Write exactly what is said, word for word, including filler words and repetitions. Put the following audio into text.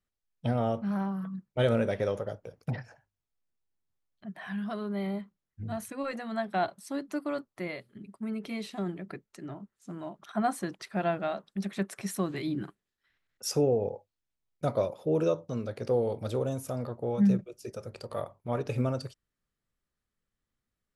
いやー、あまるまるだけどとかって。あ、なるほどね。あ、うん。すごい、でもなんか、そういうところって、コミュニケーション力っていうの、その、話す力がめちゃくちゃつきそうでいいな。そう、なんかホールだったんだけど、まあ、常連さんがこうテーうん。ブルついた時とか、まあ、割と暇な時